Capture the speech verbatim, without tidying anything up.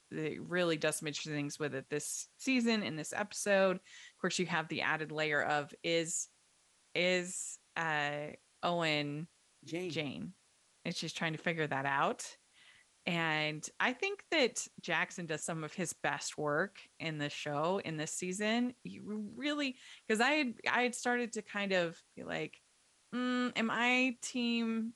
they really decimated things with it this season in this episode. Of course, you have the added layer of is is uh, Owen Jane. Jane, and she's trying to figure that out. And I think that Jackson does some of his best work in the show in this season. You really, because I had I had started to kind of be like, mm, am I team